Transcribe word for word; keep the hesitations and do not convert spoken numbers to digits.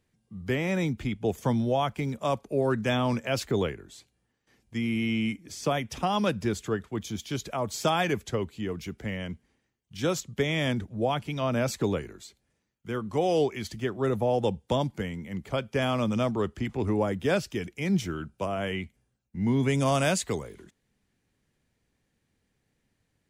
banning people from walking up or down escalators. The Saitama district, which is just outside of Tokyo, Japan, just banned walking on escalators. Their goal is to get rid of all the bumping and cut down on the number of people who, I guess, get injured by moving on escalators.